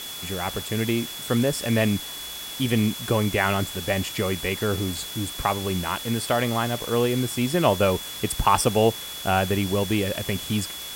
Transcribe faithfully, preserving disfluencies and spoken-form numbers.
your opportunity from this. And then even going down onto the bench, Joey Baker, who's who's probably not in the starting lineup early in the season, although it's possible uh, that he will be. I think he's